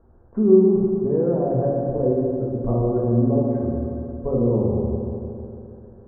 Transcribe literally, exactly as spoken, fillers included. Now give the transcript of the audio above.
True, there I had place and power and luxury, but oh,